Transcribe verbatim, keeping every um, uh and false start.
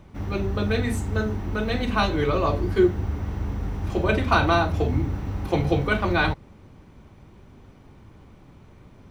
มันมันไม่มีมันมันไม่มีทางอื่นแล้วหรอคือผมว่าที่ผ่านมาผมผมผมก็ทำงาน